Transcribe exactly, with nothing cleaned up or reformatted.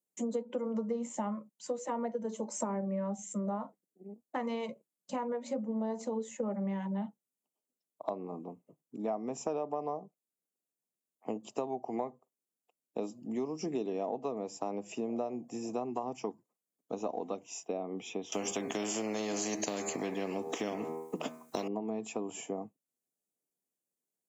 düşünecek durumda değilsem sosyal medya da çok sarmıyor aslında. Hani kendime bir şey bulmaya çalışıyorum yani. Anladım. Ya mesela bana hani kitap okumak ya yorucu geliyor ya. O da mesela hani filmden, diziden daha çok mesela odak isteyen bir şey. Sonuçta gözünle yazıyı takip ediyorsun, okuyorsun, anlamaya çalışıyorsun.